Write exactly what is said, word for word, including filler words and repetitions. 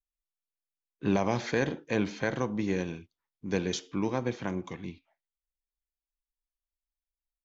La va fer el Ferro Biel, de l'Espluga de Francolí.